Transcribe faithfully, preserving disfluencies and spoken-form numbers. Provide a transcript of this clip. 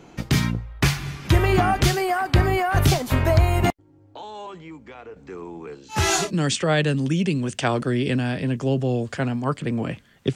Give me your, give me your, give me your attention, baby. All you gotta do is hitting our stride and leading with Calgary in a in a global kind of marketing way.